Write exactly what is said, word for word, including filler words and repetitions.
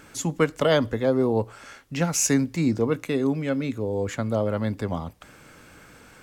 Supertramp che avevo già sentito perché un mio amico ci andava veramente matto.